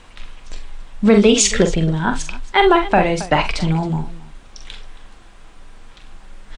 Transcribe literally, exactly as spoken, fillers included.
Release clipping mask and my photo's back to normal.